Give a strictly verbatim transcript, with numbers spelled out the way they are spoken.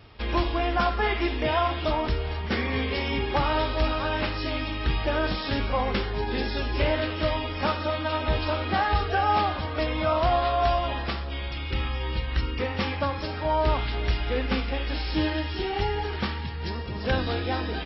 不会浪费一秒钟，与你跨过爱情的时空，只是天中草草闹的吵闹都没用。跟你保证过，跟你看这世界怎么样的